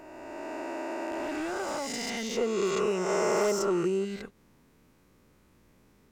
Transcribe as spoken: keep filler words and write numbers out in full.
And when to leave.